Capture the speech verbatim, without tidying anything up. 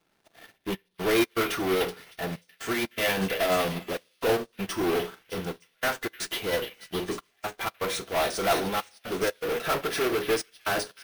the eraser tool and freehand um, like sculpting tool in the crafter's kit with the craft power supply. So that will not have the temperature that this has.